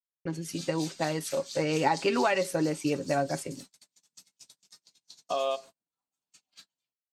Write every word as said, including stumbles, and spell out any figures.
No sé si te gusta eso. Eh, ¿A qué lugares solés ir de vacaciones? Uh,